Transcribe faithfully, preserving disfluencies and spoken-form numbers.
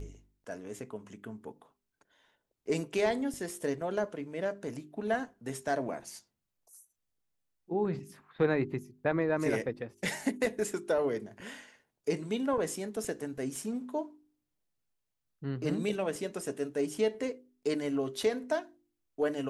Tal vez se complique un poco. ¿En qué año se estrenó la primera película de Star Wars? Uy, su- suena difícil. Dame, dame Sí, las fechas. esa está buena. ¿En mil novecientos setenta y cinco, en Ujú. mil novecientos setenta y siete, en el ochenta o en el